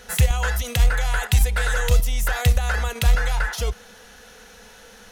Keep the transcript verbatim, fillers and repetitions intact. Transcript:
Sea Ochindanga, dice que lo bautiza en Darmandanga.